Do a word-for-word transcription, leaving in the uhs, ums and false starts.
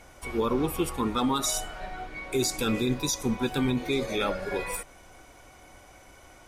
O arbustos con ramas escandentes completamente glabros.